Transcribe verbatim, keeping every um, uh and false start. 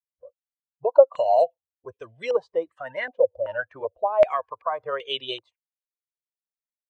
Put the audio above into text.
Book a call with the Real Estate Financial Planner to apply our proprietary eighty-eight